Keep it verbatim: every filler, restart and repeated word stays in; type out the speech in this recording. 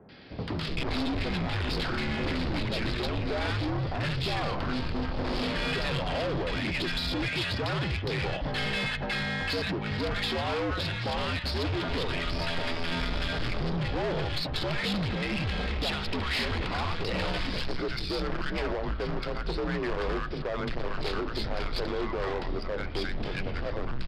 The master is going back and down. Down the hallway to the secret dining table. Set with reptiles and fine silver plates. Wolves playing me just to share a cocktail. It's uh, you know, one thing that comes to the New York, the diamond transporters, and has the logo over the presentation in the cover.